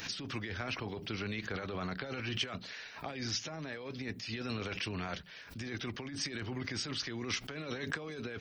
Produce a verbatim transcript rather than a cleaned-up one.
supruge haškog optuženika Radovana Karadžića, a iz stana je odnijet jedan računar. Direktor policije Republike Srpske Uroš Pena rekao je da je